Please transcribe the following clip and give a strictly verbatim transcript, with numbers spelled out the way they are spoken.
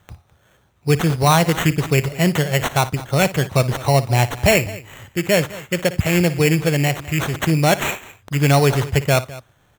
Which is why the cheapest way to enter Xcopies Collector Club is called Max Pay. Because if the pain of waiting for the next piece is too much, you can always just pick up